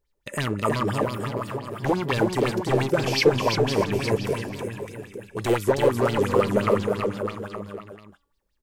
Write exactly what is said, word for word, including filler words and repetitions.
Äntligen har jorden till ett universum av möjligheter. Och det är vad man gör mellan